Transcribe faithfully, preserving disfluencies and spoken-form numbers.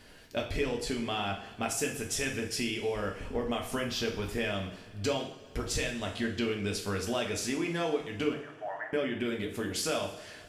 appeal to my my sensitivity or or my friendship with him. Don't pretend like you're doing this for his legacy. We know what you're doing it for. We know you're doing it for yourself.